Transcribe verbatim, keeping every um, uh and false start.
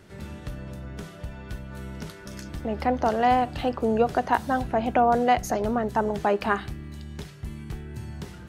ในขั้นตอนแรกให้คุณยกกระทะตั้งไฟให้ร้อนและใส่น้ำมันตามลงไปค่ะ